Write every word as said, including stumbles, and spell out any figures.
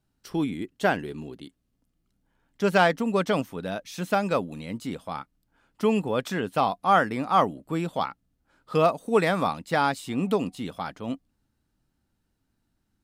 出于战略目的。这在中国政府的十三个五年计划、中国制造二零二五规划和互联网加行动计划中